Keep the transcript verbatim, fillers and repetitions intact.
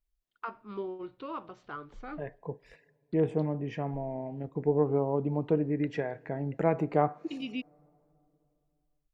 Ah, molto, abbastanza. Ecco, io sono, diciamo, mi occupo proprio di motori di ricerca. In pratica, Quindi di